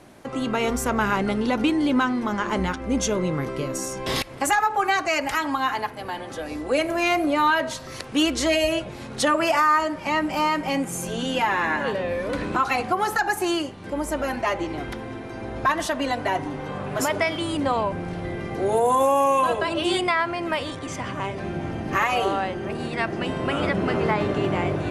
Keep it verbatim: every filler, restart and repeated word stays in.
Matibay ang samahan ng labinlimang mga anak ni Joey Marquez. Kasama po natin ang mga anak ni Manong Joey. Winwin, Yodge, B J, Joey Ann, M M, and Sia. Hello. Okay, kumusta ba si... Kumusta ba ang daddy niyo? Paano siya bilang daddy? Mas... Matalino. Oh! Hindi namin maiisahan. Ay! Mahirap, may, mahirap mag-lie kay daddy.